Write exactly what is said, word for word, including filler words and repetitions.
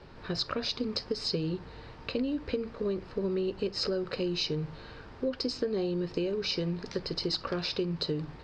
has crashed into the sea. Can you pinpoint for me its location? What is the name of the ocean that it is crashed into?